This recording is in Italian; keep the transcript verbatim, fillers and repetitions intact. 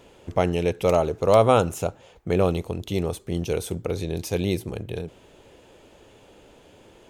La campagna elettorale però avanza, Meloni continua a spingere sul presidenzialismo e